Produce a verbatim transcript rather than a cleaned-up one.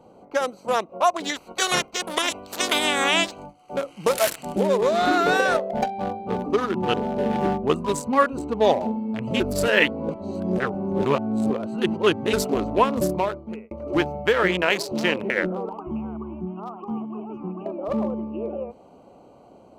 comes from. Oh, but you still not get my chin hair, eh? Uh, but, uh, whoa, whoa! The third little pig was the smartest of all, and he'd say, this was one smart pig with very nice chin hair.